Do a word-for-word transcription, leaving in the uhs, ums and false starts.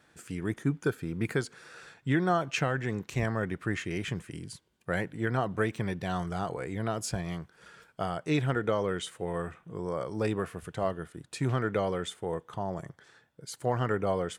fee, recoup the fee, because you're not charging camera depreciation fees, right? You're not breaking it down that way. You're not saying uh, eight hundred dollars for uh, labor for photography, two hundred dollars for calling, it's four hundred dollars